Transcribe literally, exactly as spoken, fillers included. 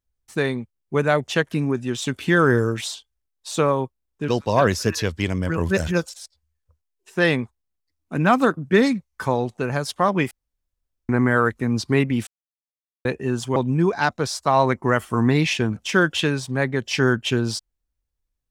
thing without checking with your superiors. So Bill Barr is said to have been a member of that thing. Another big cult that has probably Americans, maybe is well, New Apostolic Reformation churches, mega churches,